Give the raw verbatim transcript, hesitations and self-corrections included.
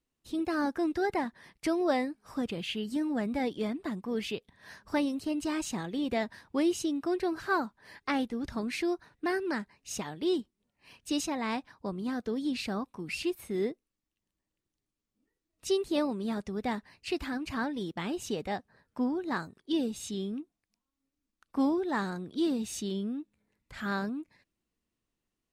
听到更多的中文或者是英文的原版故事，欢迎添加小丽的微信公众号爱读童书妈妈小丽。接下来我们要读一首古诗词。今天我们要读的是唐朝李白写的《古朗月行》。《古朗月行》唐